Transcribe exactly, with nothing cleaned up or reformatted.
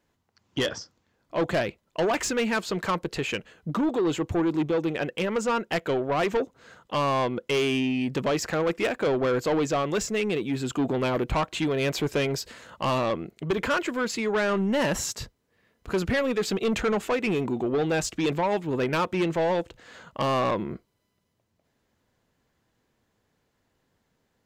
Yes. Okay. Alexa may have some competition. Google is reportedly building an Amazon Echo rival, um, a device kind of like the Echo, where it's always on listening, and it uses Google Now to talk to you and answer things. Um, a bit of controversy around Nest, because apparently there's some internal fighting in Google. Will Nest be involved? Will they not be involved? Um,